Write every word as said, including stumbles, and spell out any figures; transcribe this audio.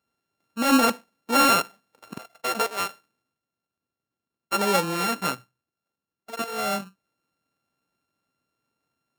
แม่มดว่าอะไรอย่างเงี้ยค่ะ